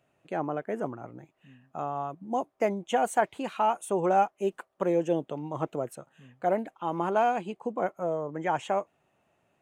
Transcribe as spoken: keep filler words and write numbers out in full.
की आम्हाला काही जमणार नाही. मग त्यांच्यासाठी हा सोहळा एक प्रयोजन होतं महत्त्वाचं, कारण आम्हाला ही खूप म्हणजे आशा